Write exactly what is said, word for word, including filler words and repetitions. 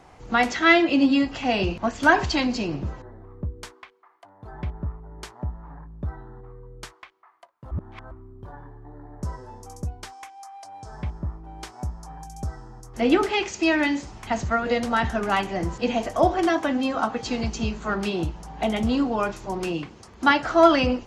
My time in the U K was life-changing. The U K experience has broadened my horizons. It has opened up a new opportunity for me and a new world for me. My calling